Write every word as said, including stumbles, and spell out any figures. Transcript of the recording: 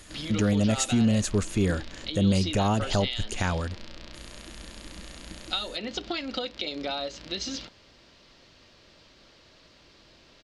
during the next few minutes were fear, then may God help the coward. Oh, and it's a point and click game, guys. This is